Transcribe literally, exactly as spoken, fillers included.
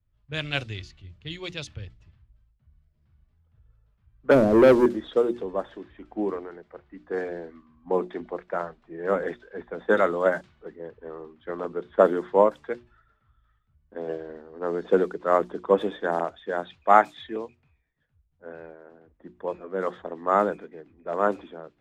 Bernardeschi, che Juve ti aspetti? Beh, Allegri di solito va sul sicuro nelle partite molto importanti e, e stasera lo è, perché c'è un avversario forte, eh, un avversario che tra altre cose se ha, se ha spazio eh, ti può davvero far male, perché davanti c'ha